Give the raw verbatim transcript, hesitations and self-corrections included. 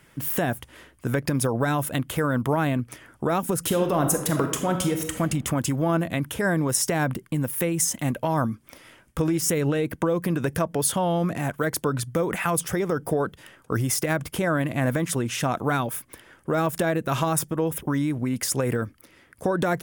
theft. The victims are Ralph and Karen Bryan. Ralph was killed on September twentieth, twenty twenty-one, and Karen was stabbed in the face and arm. Police say Lake broke into the couple's home at Rexburg's Boathouse Trailer Court, where he stabbed Karen and eventually shot Ralph. Ralph died at the hospital three weeks later. Court documents